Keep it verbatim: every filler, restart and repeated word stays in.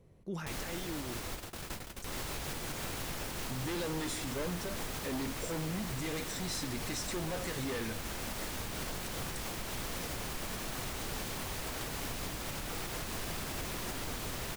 กูหายใจอยู่ Dès l'année suivante, elle est promue directrice des questions matérielles.